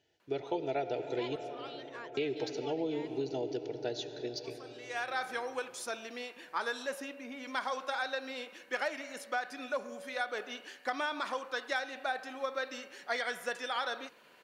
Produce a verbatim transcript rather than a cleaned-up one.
Верховна Рада України цією постановою визнала депортацію кримських.